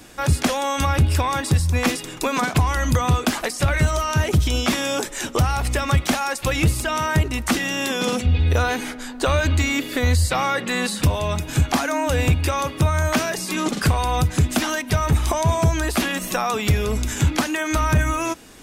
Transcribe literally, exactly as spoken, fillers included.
I stole my consciousness when my arm broke. I started liking you, laughed at my cast, but you signed it too. Yeah, dug deep inside this hole. I don't wake up unless you call. Feel like I'm homeless without you. Under my roof.